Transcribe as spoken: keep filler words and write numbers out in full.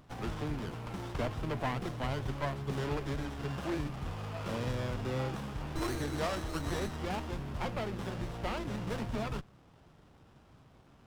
the senior. Steps in the pocket, fires across the middle. It is complete. And uh, pretty good yards for Jake Gatlin. I thought he was going to be signed. He's getting the other.